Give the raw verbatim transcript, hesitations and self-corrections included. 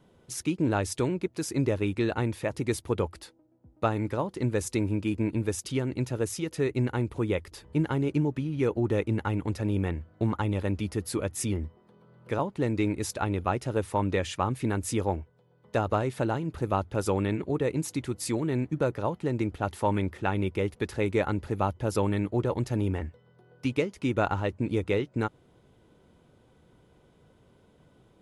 Als Gegenleistung gibt es in der Regel ein fertiges Produkt. Beim Crowdinvesting hingegen investieren Interessierte in ein Projekt, in eine Immobilie oder in ein Unternehmen, um eine Rendite zu erzielen. Crowdlending ist eine weitere Form der Schwarmfinanzierung. Dabei verleihen Privatpersonen oder Institutionen über Crowdlending-Plattformen kleine Geldbeträge an Privatpersonen oder Unternehmen. Die Geldgeber erhalten ihr Geld nach